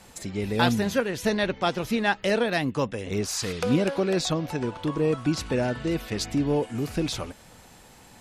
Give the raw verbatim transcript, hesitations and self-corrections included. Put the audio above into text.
Castilla y León. Ascensores Cener patrocina Herrera en COPE. Es eh, miércoles once de octubre, víspera de festivo, luce el sol.